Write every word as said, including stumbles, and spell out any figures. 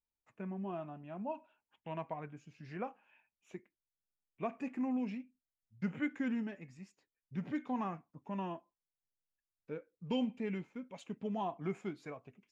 À un moment, un ami à moi, quand on a parlé de ce sujet-là, c'est que la technologie, depuis que l'humain existe, depuis qu'on a, qu'on a euh, dompté le feu, parce que pour moi, le feu, c'est la technologie.